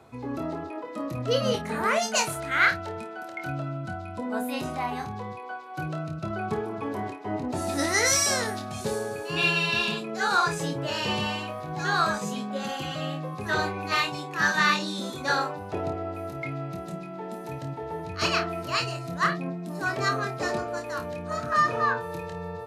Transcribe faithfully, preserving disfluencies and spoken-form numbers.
リリー、かわいいですか？お世辞だよ。うーねえ、どうしてどうしてそんなにかわいいの？あら、嫌ですわ。そんな本当のこと。ははは。